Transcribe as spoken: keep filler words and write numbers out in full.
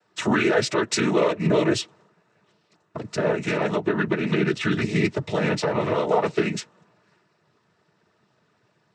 three, I start to uh, notice. But uh, yeah, I hope everybody made it through the heat, the plants, I don't know, a lot of things.